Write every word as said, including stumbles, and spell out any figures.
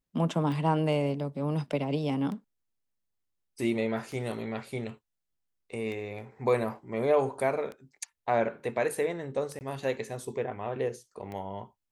mucho más grande de lo que uno esperaría, ¿no? Sí, me imagino, me imagino. Eh, bueno, me voy a buscar. A ver, ¿te parece bien entonces, más allá de que sean súper amables, como